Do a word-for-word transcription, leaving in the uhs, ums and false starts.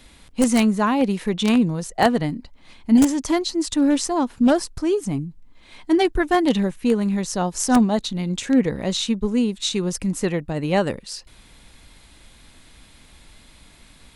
His anxiety for Jane was evident, and his attentions to herself most pleasing, and they prevented her feeling herself so much an intruder as she believed she was considered by the others.